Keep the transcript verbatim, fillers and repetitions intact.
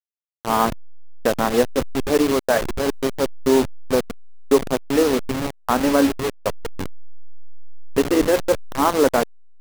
हाँ चना या सब इधर ही होता है। इधर जो सब जो जो फसलें होती हैं खाने वाली वो सब, जैसे इधर सब धान लगा